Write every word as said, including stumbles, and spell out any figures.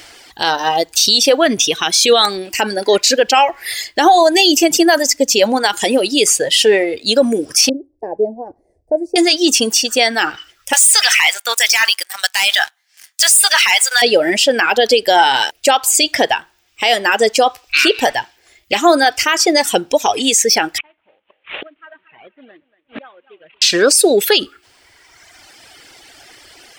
呃，提一些问题哈，希望他们能够支个招。然后那一天听到的这个节目呢，很有意思，是一个母亲打电话，她说现在疫情期间呢，她四个孩子都在家里跟他们待着。这四个孩子呢，有人是拿着这个 job seeker 的，还有拿着 job keeper 的。然后呢，她现在很不好意思，想开口问她的孩子们要这个食宿费。